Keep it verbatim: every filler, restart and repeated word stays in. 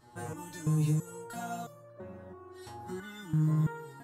Where do you go? Mm-hmm.